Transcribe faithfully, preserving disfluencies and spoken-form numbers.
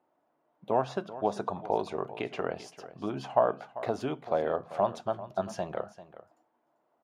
Dorsett was a composer, guitarist, blues harp, kazoo player, frontman and singer.